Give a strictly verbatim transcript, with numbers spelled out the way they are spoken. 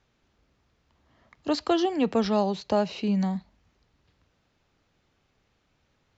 расскажи мне пожалуйста афина